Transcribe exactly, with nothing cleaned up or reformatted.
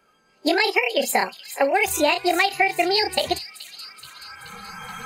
You might hurt yourself, or worse yet, you might hurt the meal ticket.